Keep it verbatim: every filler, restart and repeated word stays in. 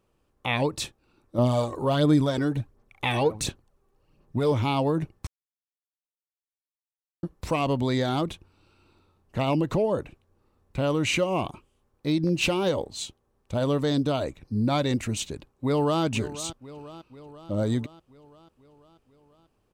out. Uh, Riley Leonard, out. Will Howard, probably out. Kyle McCord, Tyler Shaw, Aiden Childs, Tyler Van Dyke, not interested. Will Rogers. Will Ro- Will Ro- Will Ro- uh, you.